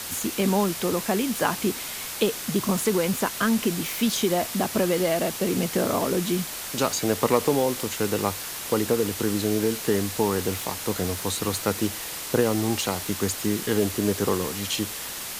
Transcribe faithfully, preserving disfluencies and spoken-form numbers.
e molto localizzati e di conseguenza anche difficile da prevedere per i meteorologi. Già, se ne è parlato molto, cioè della qualità delle previsioni del tempo e del fatto che non fossero stati preannunciati questi eventi meteorologici.